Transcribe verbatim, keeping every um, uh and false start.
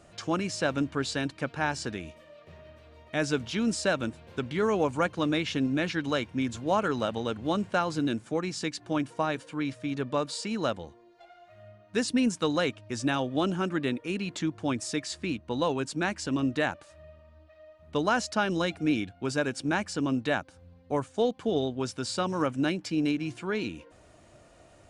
twenty-seven percent capacity. As of June seventh, the Bureau of Reclamation measured Lake Mead's water level at one thousand forty-six point five three feet above sea level. This means the lake is now one hundred eighty-two point six feet below its maximum depth. The last time Lake Mead was at its maximum depth, or full pool, was the summer of nineteen eighty-three.